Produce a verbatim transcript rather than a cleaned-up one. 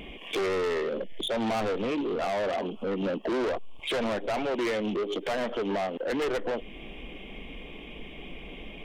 que son más de mil ahora en Cuba. Se nos están muriendo, se están enfermando. Es mi responsabilidad.